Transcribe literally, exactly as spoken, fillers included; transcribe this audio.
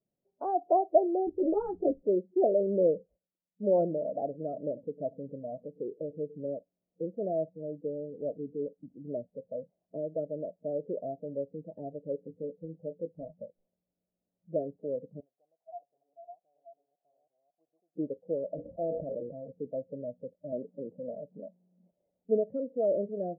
I thought they meant democracy. Silly me. More and more, that is not meant protecting democracy. It is meant internationally doing what we do domestically. Our government far too often working to advocate for short-term corporate profit than for the kind of be the core of all public policy, both domestic and international. When it comes to our international